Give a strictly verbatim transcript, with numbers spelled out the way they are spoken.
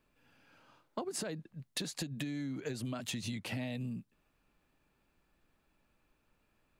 I would say just to do as much as you can